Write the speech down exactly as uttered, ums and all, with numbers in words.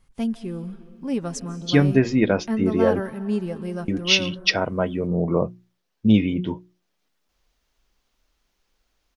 Thank you. Leave us, Mandalay. Kion deziras diri al tiu ĉi ĉarma junulo? Ni vidu.